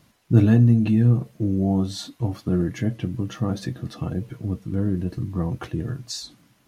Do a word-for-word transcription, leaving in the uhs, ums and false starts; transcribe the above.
The landing gear was of the retractable tricycle type with very little ground clearance.